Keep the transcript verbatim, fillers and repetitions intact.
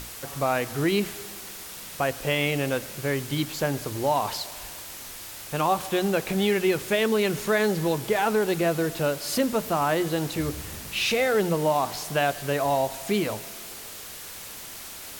by grief, by pain, and a very deep sense of loss. And often the community of family and friends will gather together to sympathize and to share in the loss that they all feel.